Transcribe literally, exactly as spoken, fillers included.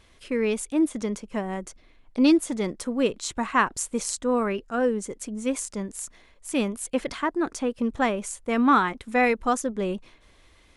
curious incident occurred, an incident to which perhaps this story owes its existence, since if it had not taken place, there might, very possibly,